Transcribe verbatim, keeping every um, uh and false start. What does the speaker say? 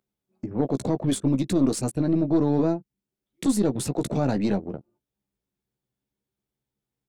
Bivugwa ko twakubiswe mu gitondo saa sita na nimugoroba tuzira gusa ko twarabirabura.